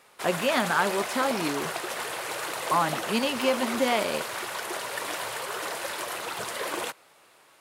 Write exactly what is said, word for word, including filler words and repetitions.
Again, I will tell you, on any given day,